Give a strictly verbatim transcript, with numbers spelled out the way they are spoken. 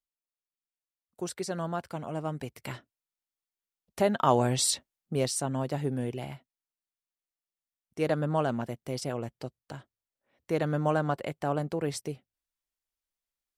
Kuski sanoo matkan olevan pitkä. Ten hours, mies sanoo ja hymyilee. Tiedämme molemmat, ettei se ole totta. Tiedämme molemmat, että olen turisti.